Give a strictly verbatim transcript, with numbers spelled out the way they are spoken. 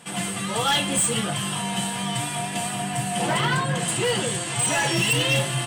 お相手するわ。ラウンドツー、レディー